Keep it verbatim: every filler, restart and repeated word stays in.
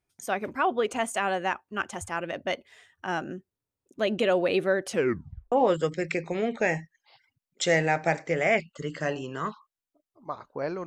So I can probably test out of that not test out of it, but, um, like, get a waiver to Perché comunque c'è la parte elettrica lì, no? Ma quello